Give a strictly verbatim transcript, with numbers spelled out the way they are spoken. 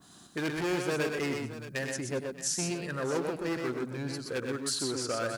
It appears that at eighty, Nancy had seen in a local paper the news of Edward's suicide.